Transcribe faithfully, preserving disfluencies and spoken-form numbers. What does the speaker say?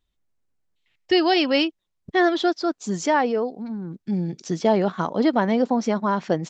对，我以为，那他们说做指甲油，嗯嗯，指甲油好，我就把那个凤仙花粉